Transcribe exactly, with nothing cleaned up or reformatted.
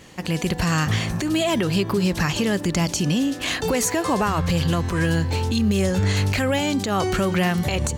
ကလေတိတဖာသူမဲအဲ့တို့ဟေကူဟေဖာဟီရိုတူဒတ်တီနေ quest ခေါ်ပါအဖေလော်ပရ email current dot program at